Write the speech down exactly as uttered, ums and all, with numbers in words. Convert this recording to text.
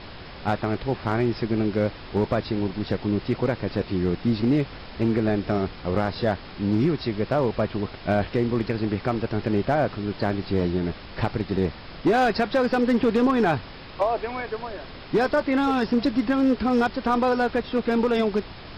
아당 토파는 있으는 그 오빠친 우구샤 군우티 코라카차티요 디즈니 잉글랜드 러시아 뉴지가다 오빠주고 게임볼 저진 비감자 당탄이다 그 잔이 제에는 카프리지레 야 잡자가 삼든 조데모이나 어 데모야 데모야 야 따티나 심지 디당 탕 앞자 탐바라 같이 게임볼 용